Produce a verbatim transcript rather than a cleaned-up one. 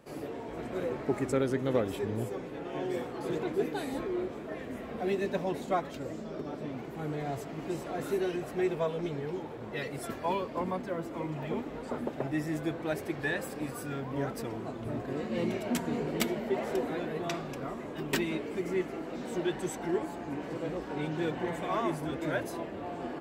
Póki co rezygnowaliśmy, nie? I mean, the whole structure, if I may ask, because I see that it's made of aluminium. Yeah, it's all, all materials aluminium, and this is the plastic desk, it's uh, board yeah. Okay, and we fix it, uh, and we fix it through the two screws. In the profile is the thread.